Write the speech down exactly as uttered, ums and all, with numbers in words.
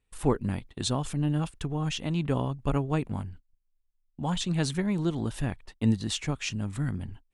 Fortnight is often enough to wash any dog but a white one. Washing has very little effect in the destruction of vermin,